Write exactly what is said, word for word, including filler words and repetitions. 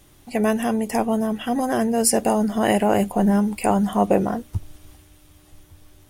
که من هم میتوانم همان اندازه به آنها ارائه کنم که آنها به من.